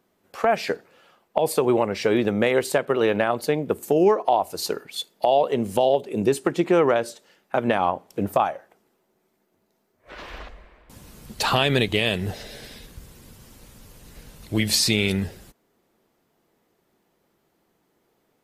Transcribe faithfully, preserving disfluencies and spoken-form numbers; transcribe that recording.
pressure. Also, we want to show you the mayor separately announcing the four officers all involved in this particular arrest have now been fired. Time and again, we've seen